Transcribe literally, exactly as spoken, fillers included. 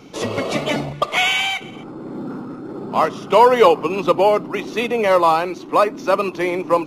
Our story opens aboard receding airlines Flight seventeen from